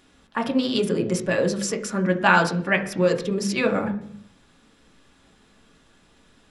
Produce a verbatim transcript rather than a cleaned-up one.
I can easily dispose of six hundred thousand francs worth to monsieur.